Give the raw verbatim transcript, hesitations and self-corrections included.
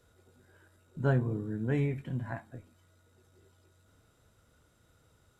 They were relieved and happy.